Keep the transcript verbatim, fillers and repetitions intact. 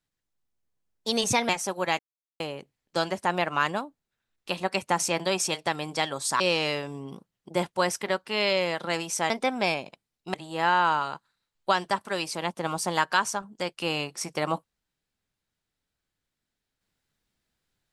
Inicialmente asegurar eh, dónde está mi hermano, qué es lo que está haciendo y si él también ya lo sabe. Em, después creo que revisar, me, me haría cuántas provisiones tenemos en la casa, de que si tenemos